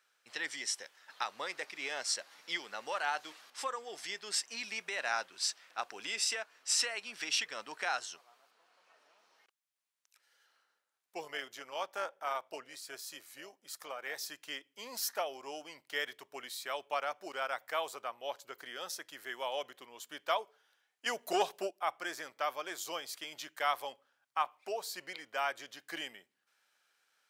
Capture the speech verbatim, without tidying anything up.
Entrevista. A mãe da criança e o namorado foram ouvidos e liberados. A polícia segue investigando o caso. Por meio de nota, a Polícia Civil esclarece que instaurou inquérito policial para apurar a causa da morte da criança que veio a óbito no hospital e o corpo apresentava lesões que indicavam a possibilidade de crime.